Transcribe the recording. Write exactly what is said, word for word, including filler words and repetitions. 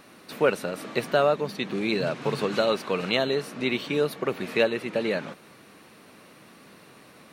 Las fuerzas estaba constituida por soldados coloniales dirigidos por oficiales italianos.